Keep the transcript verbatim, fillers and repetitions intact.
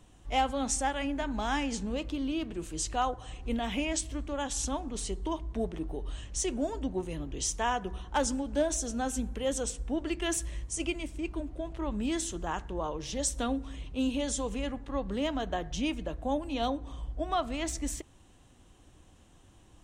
é avançar ainda mais no equilíbrio fiscal e na reestruturação do setor público. Segundo o governo do estado, as mudanças nas empresas públicas significam compromisso da atual gestão em resolver o problema da dívida com a União, uma vez que